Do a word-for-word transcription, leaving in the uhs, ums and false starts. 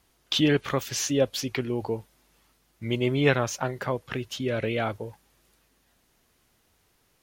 Kiel profesia psikologo, mi ne miras ankaŭ pri tia reago.